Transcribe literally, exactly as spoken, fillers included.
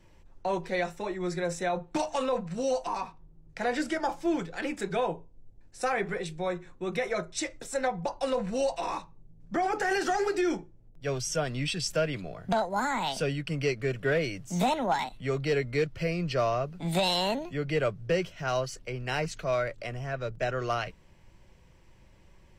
Okay, I thought you was gonna say a bottle of water. Can I just get my food? I need to go. Sorry, British boy. We'll get your chips and a bottle of water. Bro, what the hell is wrong with you? Yo, son, you should study more. But why? So you can get good grades. Then what? You'll get a good paying job. Then? You'll get a big house, a nice car, and have a better life.